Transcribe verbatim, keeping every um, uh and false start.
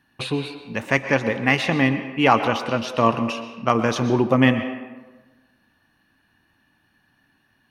defectes de naixement i altres trastorns del desenvolupament.